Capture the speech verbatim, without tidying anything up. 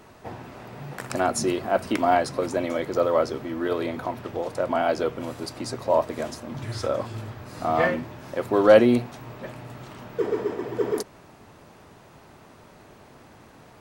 Cannot see. I have to keep my eyes closed anyway, because otherwise it would be really uncomfortable to have my eyes open with this piece of cloth against them. So, um, okay. If we're ready.